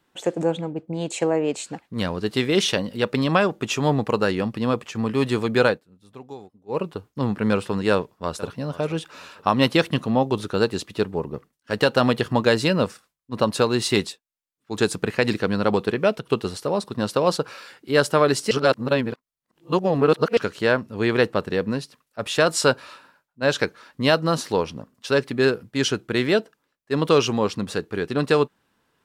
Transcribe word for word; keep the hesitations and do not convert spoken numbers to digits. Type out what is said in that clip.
что это должно быть нечеловечно. Не, вот эти вещи, я понимаю, почему мы продаем, понимаю, почему люди выбирают с другого города. Ну, например, условно, я в Астрахани нахожусь, а у меня технику могут заказать из Петербурга. Хотя там этих магазинов, ну, там целая сеть. Получается, приходили ко мне на работу ребята, кто-то оставался, кто-то не оставался, и оставались те же, думал, мы, как я, выявлять потребность, общаться, знаешь как, не односложно. Человек тебе пишет «привет», ты ему тоже можешь написать «привет». Или он тебя вот